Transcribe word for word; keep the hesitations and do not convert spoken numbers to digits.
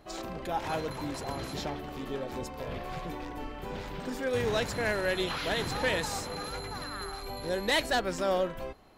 God, I would be honestly shocked if you did at this point. Please really like, subscribe already. My name's Chris. In the next episode,